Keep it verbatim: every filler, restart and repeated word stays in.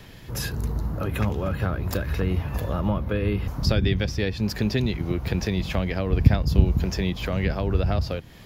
We can't work out exactly what that might be. So the investigations continue. We'll continue to try and get hold of the council, we'll continue to try and get hold of the household.